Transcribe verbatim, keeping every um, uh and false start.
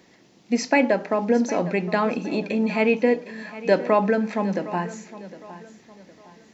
Despite the problems or breakdown, it inherited the problem from the past.